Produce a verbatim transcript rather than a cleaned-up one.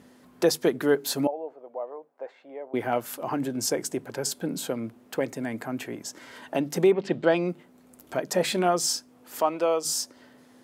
Disparate groups from all over the world. This year we have one hundred sixty participants from twenty-nine countries. And to be able to bring practitioners, funders,